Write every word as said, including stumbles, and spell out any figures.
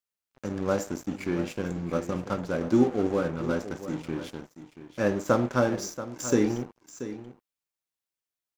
analyze the situation, but sometimes I do overanalyze the situation. And sometimes saying saying